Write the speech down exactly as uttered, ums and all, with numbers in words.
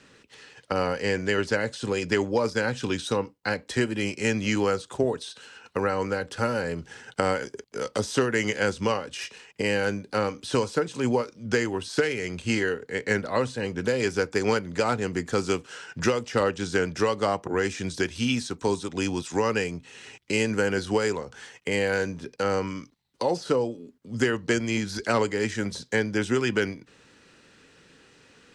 Uh, and there's actually there was actually some activity in U S courts around that time uh, asserting as much. And um, so essentially what they were saying here and are saying today is that they went and got him because of drug charges and drug operations that he supposedly was running in Venezuela. And um, also there have been these allegations, and there's really been